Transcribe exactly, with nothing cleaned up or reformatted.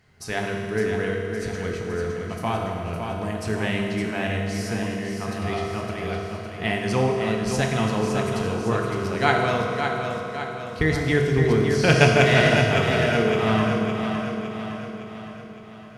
See, I had a very rare situation where my father owned a land surveying, geomatics, and conservation company. And his old, and the second I was old enough to work, he was like, all right, well, all right, well, all right, well, carry some gear through the woods. and, and, um,